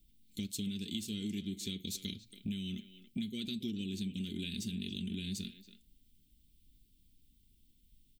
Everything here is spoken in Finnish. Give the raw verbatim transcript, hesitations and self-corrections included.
katsoa näitä isoja yrityksiä, koska ne, on, ne koetaan turvallisempana yleensä, niillä on yleensä